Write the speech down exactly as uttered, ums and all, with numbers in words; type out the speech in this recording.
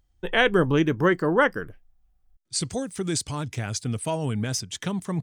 admirably to break a record. Support for this podcast and the following message come from